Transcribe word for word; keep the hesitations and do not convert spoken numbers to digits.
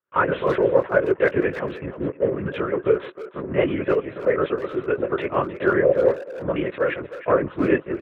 I'm a social or private objective income stream from only material goods. Many utilities, labor services that never take on material or money expression are included in